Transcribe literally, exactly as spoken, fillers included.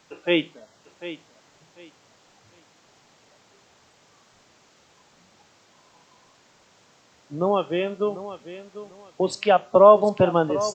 Perfeita, perfeita, perfeita, perfeita. Não havendo, não havendo os que aprovam permanecer.